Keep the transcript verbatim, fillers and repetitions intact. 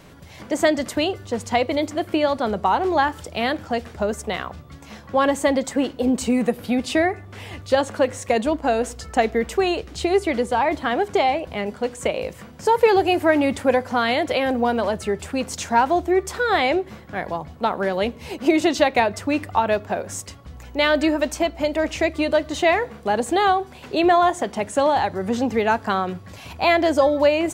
To send a tweet, just type it into the field on the bottom left and click Post Now. Want to send a tweet into the future? Just click Schedule Post, type your tweet, choose your desired time of day, and click Save. So if you're looking for a new Twitter client and one that lets your tweets travel through time, all right, well, not really, you should check out Tweak Auto Post. Now, do you have a tip, hint, or trick you'd like to share? Let us know. Email us at techzilla at revision three dot com. And as always,